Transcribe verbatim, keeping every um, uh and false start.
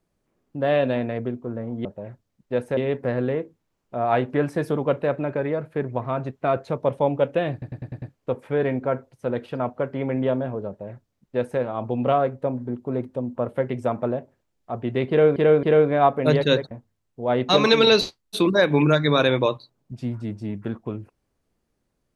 नहीं नहीं नहीं, बिल्कुल नहीं, ये होता है। जैसे ये पहले आईपीएल से शुरू करते हैं अपना करियर, फिर वहां जितना अच्छा परफॉर्म करते हैं तो फिर इनका सिलेक्शन आपका टीम इंडिया में हो जाता है। जैसे हाँ, बुमराह एकदम बिल्कुल एकदम परफेक्ट एग्जांपल है। अभी देख ही रहे हो रहे होंगे आप, इंडिया अच्छा के अच्छा। लिए वो हाँ आईपीएल मैंने की। मतलब सुना है बुमराह के बारे में बहुत। जी जी जी बिल्कुल।